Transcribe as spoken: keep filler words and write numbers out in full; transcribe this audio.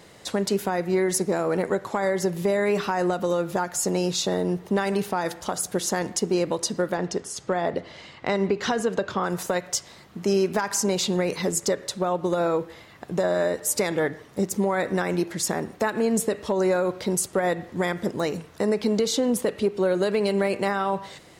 twenty-five years ago, and it requires a very high level of vaccination, ninety-five plus percent, to be able to prevent its spread. And because of the conflict, the vaccination rate has dipped well below the standard. It's more at ninety percent. That means that polio can spread rampantly. And the conditions that people are living in right now,